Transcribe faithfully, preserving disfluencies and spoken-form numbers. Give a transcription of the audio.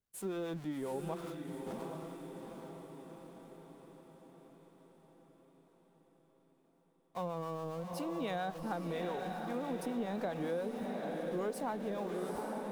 是旅游吗？呃，今年还没有，因为我今年感觉，比如说夏天，我就